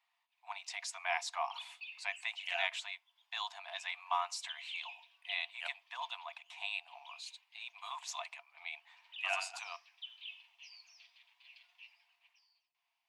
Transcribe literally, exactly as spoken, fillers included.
when he takes the mask off. Because I think you yeah. can actually build him as a monster heel. And you yep. can build him like a Kane almost. He moves like him. I mean, let's yeah. listen to him.